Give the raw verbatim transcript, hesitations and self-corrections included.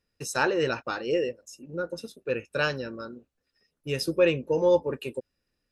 sale de las paredes, así, una cosa súper extraña, mano. Y es súper incómodo porque